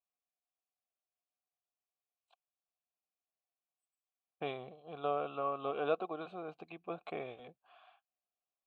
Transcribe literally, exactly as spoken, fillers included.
Sí, y lo lo lo el dato curioso de este equipo es que